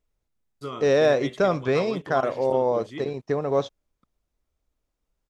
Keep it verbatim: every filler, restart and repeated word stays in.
É, e também, cara, ó, tem, tem um negócio